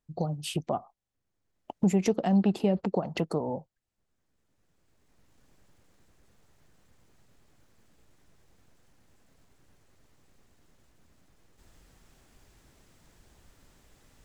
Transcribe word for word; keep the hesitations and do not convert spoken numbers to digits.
关系吧。我觉得这个 M B T I 不管这个哦。